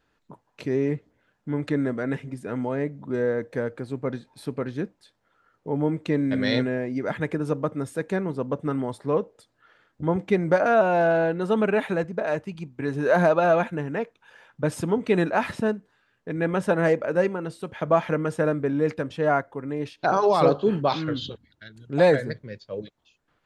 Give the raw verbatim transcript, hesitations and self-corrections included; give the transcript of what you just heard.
اوكي. ممكن نبقى نحجز امواج آه، ك كسوبر سوبر جيت. وممكن تمام. آه، يبقى احنا كده ظبطنا السكن وظبطنا المواصلات. ممكن بقى نظام الرحلة دي بقى تيجي برزقها بقى واحنا هناك. بس ممكن الأحسن إن مثلا هيبقى دايما الصبح بحر، مثلا بالليل تمشية على الكورنيش. لا، هو على صبح. طول بحر امم الصبح، لان البحر لازم. هناك ما يتفوتش.